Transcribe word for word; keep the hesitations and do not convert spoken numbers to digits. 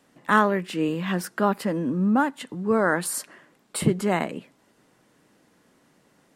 allergy has gotten much worse today.